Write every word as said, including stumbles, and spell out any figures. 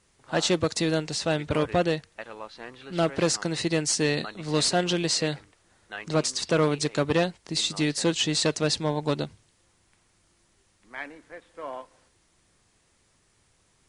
Ачарья Бхактивиданта Свами Прабхупады на пресс-конференции в Лос-Анджелесе двадцать второго декабря тысяча девятьсот шестьдесят восьмого года.